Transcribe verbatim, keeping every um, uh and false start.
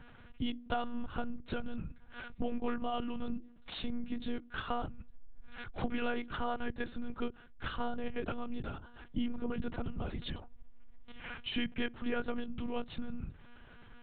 이 땅 한자는 몽골 말로는 칭기즈 칸, 쿠빌라이 칸 할 때 쓰는 그 칸에 해당합니다. 임금을 뜻하는 말이죠. 쉽게 풀이하자면 누르하치는